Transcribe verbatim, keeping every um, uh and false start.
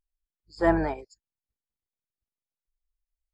земниця.